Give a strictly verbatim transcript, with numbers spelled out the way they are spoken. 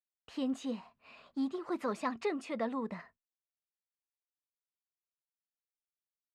天界一定会走向正确的路的。